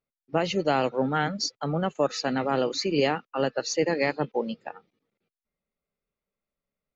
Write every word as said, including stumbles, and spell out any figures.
Va ajudar als romans amb una força naval auxiliar a la Tercera Guerra Púnica.